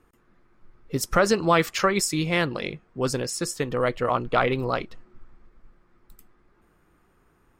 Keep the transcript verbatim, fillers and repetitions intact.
His present wife Tracy Hanley was an assistant director on Guiding Light.